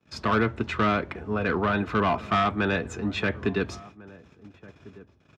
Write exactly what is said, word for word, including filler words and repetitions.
start up the truck, let it run for about five minutes, and check the dips.